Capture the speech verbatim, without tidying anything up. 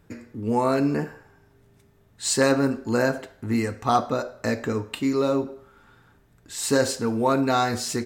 one seven left via Papa Echo Kilo, Cessna one nine six